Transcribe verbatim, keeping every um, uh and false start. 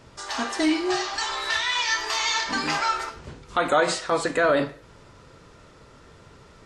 Hi guys, how's it going?